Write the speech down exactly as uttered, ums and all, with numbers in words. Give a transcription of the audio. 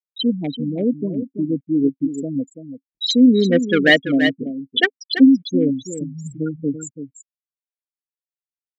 She has no doubt he would do as he said. She knew Mister Redmond just too curious.